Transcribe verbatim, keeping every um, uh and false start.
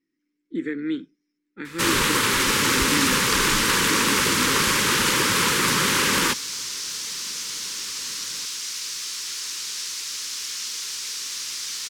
Even me. I hardly